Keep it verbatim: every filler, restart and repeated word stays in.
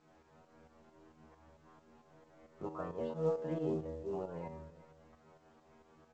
Ну, конечно, настроение мы